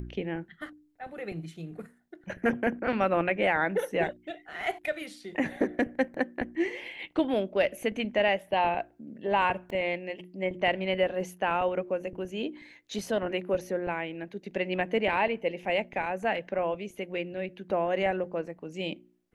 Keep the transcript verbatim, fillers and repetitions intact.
macchina. Ah, pure venticinque. Madonna, che ansia. Eh, capisci? Comunque, se ti interessa l'arte nel, nel termine del restauro, cose così, ci sono dei corsi online. Tu ti prendi i materiali, te li fai a casa e provi seguendo i tutorial o cose così.